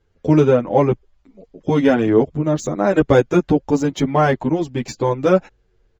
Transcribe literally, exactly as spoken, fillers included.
qo'lidan olib qo'ygani yo'q bu narsani. Ayni paytda to'qqizinchi may kuni O'zbekistonda